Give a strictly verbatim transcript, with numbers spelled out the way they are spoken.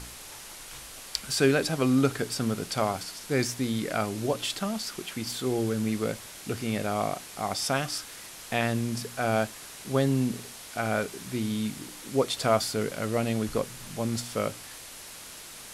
So let's have a look at some of the tasks. There's the uh, watch task, which we saw when we were looking at our, our S A S, and uh, when uh, the watch tasks are, are running, we've got ones for